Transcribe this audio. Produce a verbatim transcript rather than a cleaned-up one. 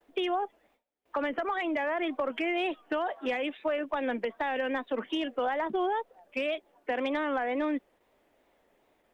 Comenzamos a indagar el porqué de esto y ahí fue cuando empezaron a surgir todas las dudas que terminó en la denuncia.